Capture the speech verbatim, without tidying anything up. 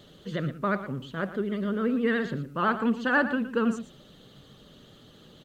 J'aime pas comme ça, tout, j'aime pas comme ça, tout comme ça.